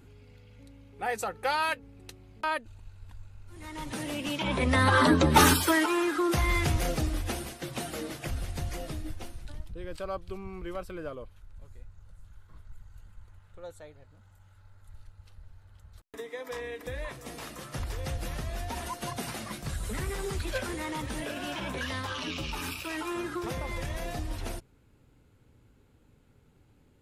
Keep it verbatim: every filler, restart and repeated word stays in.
Nice shot. Cut. Cut. ठीक है, चलो अब तुम रिवर्स से ले जा लो। ओके, थोड़ा साइड हटना। ठीक है बेटे।